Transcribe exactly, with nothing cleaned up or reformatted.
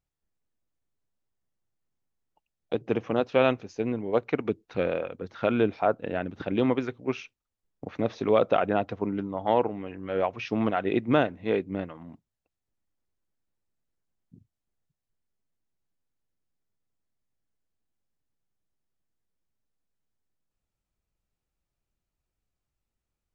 التليفونات فعلا في السن المبكر بت بتخلي الحد، يعني بتخليهم ما بيذاكروش، وفي نفس الوقت قاعدين على التليفون ليل نهار وما ما بيعرفوش يقوموا من عليه. ادمان، هي ادمان عموما.